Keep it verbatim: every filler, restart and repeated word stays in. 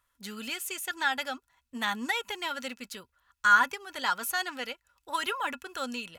Julius Caesar നാടകം നന്നായി തന്നെ അവതരിപ്പിച്ചു. ആദ്യം മുതൽ അവസാനം വരെ ഒരു മടുപ്പും തോന്നിയില്ല.